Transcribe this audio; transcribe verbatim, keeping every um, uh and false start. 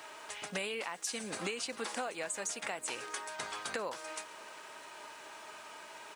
매일 아침 네 시부터 여섯 시까지 또